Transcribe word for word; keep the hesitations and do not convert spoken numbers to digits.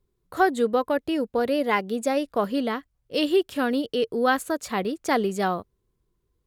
ମୂର୍ଖ ଯୁବକଟି ଉପରେ ରାଗିଯାଇ କହିଲା, ଏହିକ୍ଷଣି ଏ ଉଆସ ଛାଡ଼ି ଚାଲିଯାଅ ।